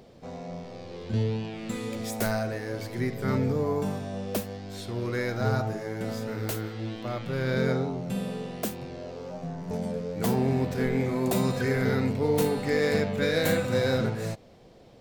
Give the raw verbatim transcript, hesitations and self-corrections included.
Cristales gritando, soledades en papel. No tengo tiempo que perder.